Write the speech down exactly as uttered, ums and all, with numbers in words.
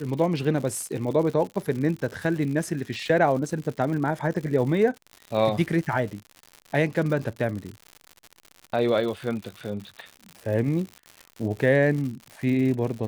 الموضوع مش غنى بس، الموضوع بيتوقف ان انت تخلي الناس اللي في الشارع او الناس اللي انت بتتعامل معاها في حياتك اليوميه اه تديك ريت عالي ايا كان بقى انت بتعمل ايه. ايوه ايوه فهمتك فهمتك. فاهمني؟ وكان في ايه برضه